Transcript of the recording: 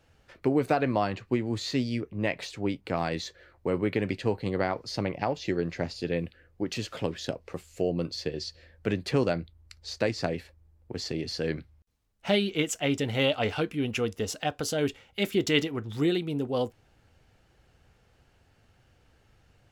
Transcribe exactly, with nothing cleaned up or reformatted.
But with that in mind, we will see you next week, guys, where we're going to be talking about something else you're interested in, which is close-up performances. But until then, stay safe. We'll see you soon. Hey, it's Aidan here. I hope you enjoyed this episode. If you did, it would really mean the world